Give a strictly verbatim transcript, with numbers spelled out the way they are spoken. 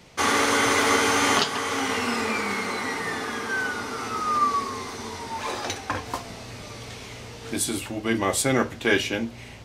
This is will be my center petition,